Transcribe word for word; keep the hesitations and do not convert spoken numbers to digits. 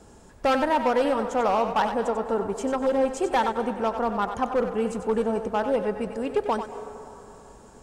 तंडरा बरई अंचल बाह्य जगत विच्छिन्न हो रही। दानगदी ब्लॉक मार्थापुर ब्रिज बुड़ी रही दुईटी